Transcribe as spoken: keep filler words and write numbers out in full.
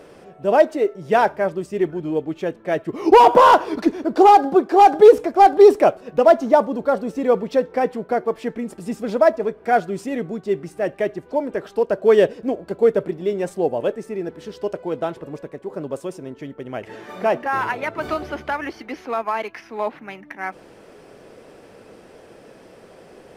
Давайте я каждую серию буду обучать Катю. Опа! Кладб... Кладбиска, кладбиска! Давайте я буду каждую серию обучать Катю, как вообще, в принципе, здесь выживать, а вы каждую серию будете объяснять Кате в комментах, что такое, ну, какое-то определение слова. В этой серии напиши, что такое данж, потому что Катюха, ну, басосина, ничего не понимает. Кать... Да, а я потом составлю себе словарик слов Майнкрафт.